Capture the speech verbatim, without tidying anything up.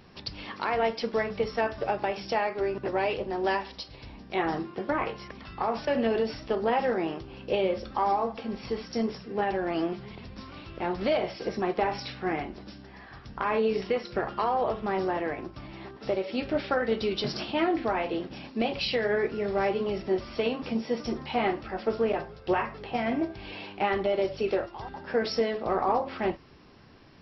I like to break this up uh, by staggering the right and the left and the right. Also notice the lettering is all consistent lettering. Now this is my best friend. I use this for all of my lettering. But if you prefer to do just handwriting, make sure your writing is the same consistent pen, preferably a black pen, and that it's either all cursive or all print.